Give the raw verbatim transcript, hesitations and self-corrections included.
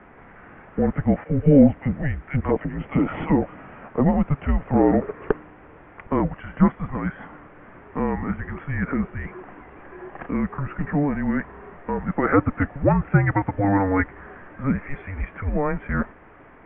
wanted to go full hose to read in Cuffing's test. So I went with the tube throttle, uh, which is just as nice. Um, as you can see, it has the uh, cruise control anyway. Um, if I had to pick one thing about the Blue I don't like, is that if you see these two lines here,